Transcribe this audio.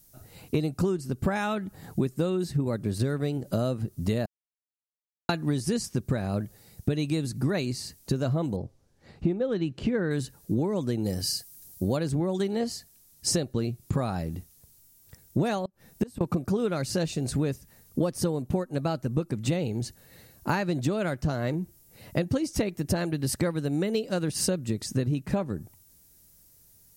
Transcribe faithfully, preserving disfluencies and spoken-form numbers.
It includes the proud with those who are deserving of death. God resists the proud, but he gives grace to the humble. Humility cures worldliness. What is worldliness? Simply pride. Well, this will conclude our sessions with what's so important about the book of James. I have enjoyed our time, and please take the time to discover the many other subjects that he covered.